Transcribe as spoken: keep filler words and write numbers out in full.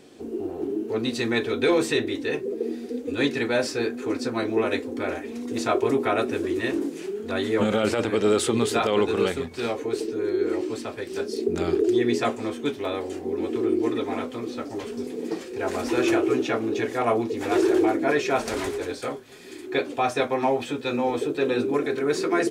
condiții meteo deosebite, noi trebuia să forțăm mai mult la recuperare. Mi s-a părut că arată bine, dar ei au... În realitate, pe dedesubt nu stăteau lucrurile. Da, pe dedesubt au fost, au fost afectați. Da. Mie mi s-a cunoscut, la următorul zbor de maraton s-a cunoscut treaba asta și atunci am încercat la ultimele astea mari, care și astea mă interesau, că pe astea până la opt sute nouă sute le zbor, că trebuie să mai